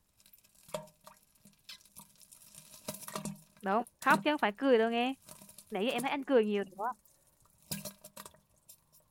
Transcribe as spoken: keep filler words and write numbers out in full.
Đúng, khóc chứ không phải cười đâu nghe. Nãy giờ em thấy anh cười nhiều rồi đó.